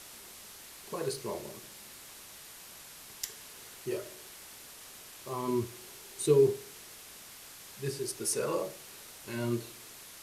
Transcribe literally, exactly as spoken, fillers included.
Quite a strong one. Yeah. Um, so this is the cellar, and